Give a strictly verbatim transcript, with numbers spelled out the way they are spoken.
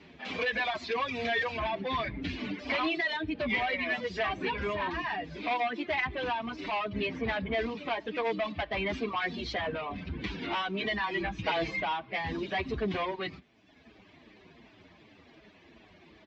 revelasyon ngayong hapon. Kanina lang, Tito Boy, yes. We were in the dressing room. Oo, Tita Ethel Ramos called me at sinabi na, Rufa, totoo bang patay na si Marky Shelo? Um, yun nanalo ng Starstruck, and we'd like to condole with